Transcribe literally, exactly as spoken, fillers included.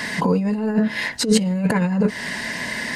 因为他之前感觉他的